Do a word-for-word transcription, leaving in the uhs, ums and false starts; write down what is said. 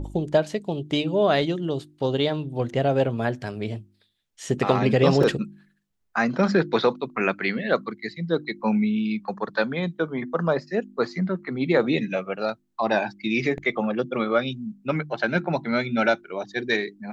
juntarse contigo, a ellos los podrían voltear a ver mal también. Se te Ah, complicaría entonces, mucho. ah, entonces pues opto por la primera, porque siento que con mi comportamiento, mi forma de ser, pues siento que me iría bien, la verdad. Ahora, si dices que con el otro me van a, ign- no me, o sea, no es como que me van a ignorar, pero va a ser de, me